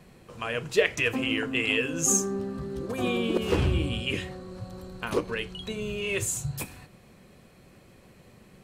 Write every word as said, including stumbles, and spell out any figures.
My objective here is... Whee! I'll break this.